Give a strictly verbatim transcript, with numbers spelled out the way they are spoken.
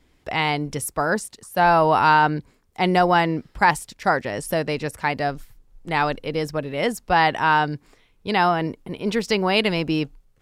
and dispersed. So, um, and no one pressed charges. So they just kind of, now it, it is what it is. But, um, you know, an, an interesting way to maybe